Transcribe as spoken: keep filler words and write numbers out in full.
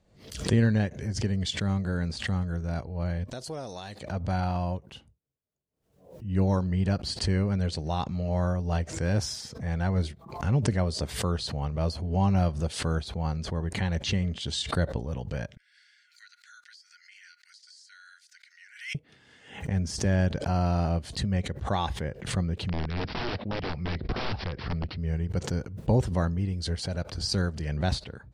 The internet is getting stronger and stronger that way. That's what I like about your meetups too, and there's a lot more like this. And I was, I don't think I was the first one, but I was one of the first ones where we kind of changed the script a little bit. Where the purpose of the meetup was to serve the community instead of to make a profit from the community. We don't make profit from the community, but the both of our meetings are set up to serve the investor.